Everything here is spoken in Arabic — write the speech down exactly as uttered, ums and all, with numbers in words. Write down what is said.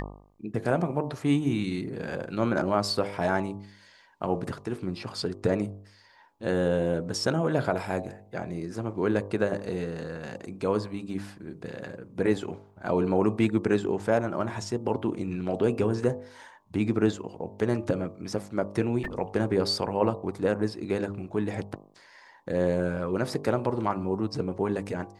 انت كلامك برضو فيه آه، نوع من انواع الصحة يعني، او بتختلف من شخص للتاني. آه، بس انا هقول لك على حاجة، يعني زي ما بقول لك كده، آه، الجواز بيجي في- ب- برزقه، او المولود بيجي برزقه فعلا. وانا حسيت برضو ان موضوع الجواز ده بيجي برزقه ربنا. انت ما- مسافة ما بتنوي ربنا بيسرها لك، وتلاقي الرزق جاي لك من كل حتة. آه، ونفس الكلام برضو مع المولود زي ما بقول لك يعني.